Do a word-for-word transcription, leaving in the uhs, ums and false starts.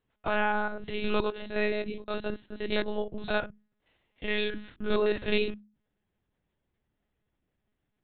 para seguirlo con ese tipo de cosas. Sería como usar el luego de freír.